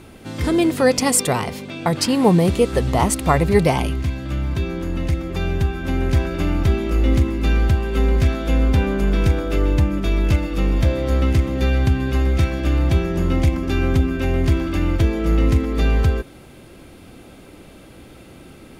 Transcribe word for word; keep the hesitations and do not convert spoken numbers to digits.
Come in for a test drive. Our team will make it the best part of your day.